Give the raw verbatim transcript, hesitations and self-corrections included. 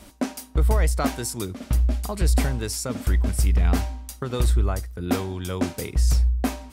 Before I stop this loop, I'll just turn this sub frequency down for those who like the low, low bass.